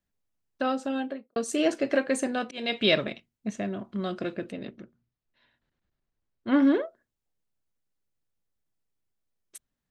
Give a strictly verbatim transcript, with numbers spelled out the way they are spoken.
Todos saben ricos. Sí, es que creo que ese no tiene pierde. Ese no, no creo que tiene pierde. Ujú.